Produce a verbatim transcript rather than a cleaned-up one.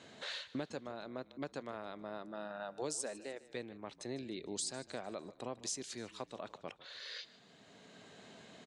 متى ما مت- متى ما ما, ما بوزع اللعب بين مارتينيلي وساكا على الاطراف بصير فيه الخطر اكبر.